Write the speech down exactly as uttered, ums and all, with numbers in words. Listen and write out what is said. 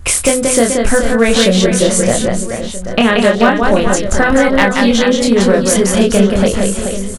extensive perforation resistance, and at one point permanent adhesion to roots has taken place.